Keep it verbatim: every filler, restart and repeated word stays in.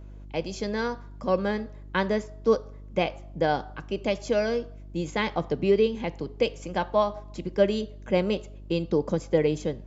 Additional, Coleman understood that the architectural design of the building had to take Singapore typical climate into consideration.